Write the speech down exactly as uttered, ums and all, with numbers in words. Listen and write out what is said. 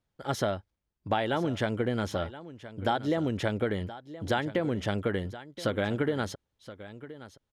आसा, बायलां मनशांकडेन आसा, दादल्या मनशांकडेन, जाणट्या मनशांकडेन, सगळ्यांकडेन आसा, सगळ्यांकडेन आसा.